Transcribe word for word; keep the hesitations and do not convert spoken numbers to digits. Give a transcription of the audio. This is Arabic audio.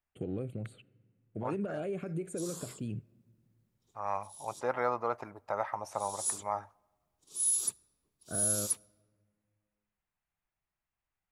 والله في مصر. هو وبعدين انت بقى اي حد يكسب يقول لك تحكيم. اه هو انت ايه الرياضة دلوقتي اللي بتتابعها مثلا ومركز معاها؟ آه